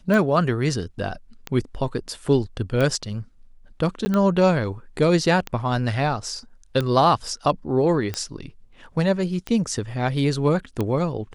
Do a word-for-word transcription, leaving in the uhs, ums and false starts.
No wonder is it that, with pockets full to bursting, Doctor Nordau goes out behind the house and laughs uproariously whenever he thinks of how he has worked the world.